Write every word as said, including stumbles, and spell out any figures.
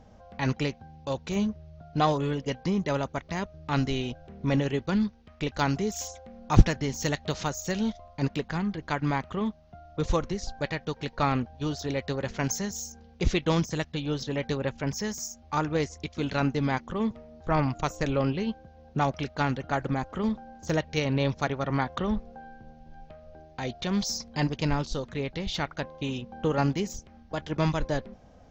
and click OK. Now we will get the developer tab on the menu ribbon. Click on this. After this, select the first cell and click on record macro. Before this, better to click on use relative references. If you don't select use relative references, always it will run the macro from first cell only. Now click on record macro. Select a name for your macro, items, and we can also create a shortcut key to run this. But remember that